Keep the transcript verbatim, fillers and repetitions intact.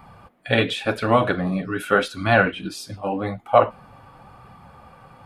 Age heterogamy refers to marriages involving partners.